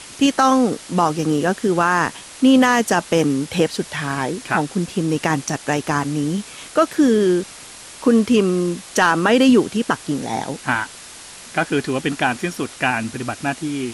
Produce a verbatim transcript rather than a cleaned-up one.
ที่ต้องบอกอย่างนี้ก็คือว่านี่น่าจะเป็นเทปสุดท้ายของคุณทิมในการจัดรายการนี้ก็คือคุณทิมจะไม่ได้อยู่ที่ปักกิ่งแล้วก็คือถือว่าเป็นการสิ้นสุดการปฏิบัติหน้าที่